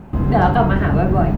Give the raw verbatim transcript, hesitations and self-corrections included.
เดี๋ยวเรากลับมาหาบ่อยๆ